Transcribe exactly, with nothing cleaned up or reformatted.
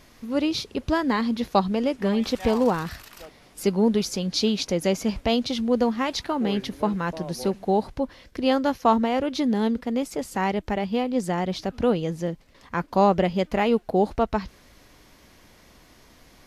árvores e planar de forma elegante pelo ar. Segundo os cientistas, as serpentes mudam radicalmente o formato do seu corpo, criando a forma aerodinâmica necessária para realizar esta proeza. A cobra retrai o corpo a partir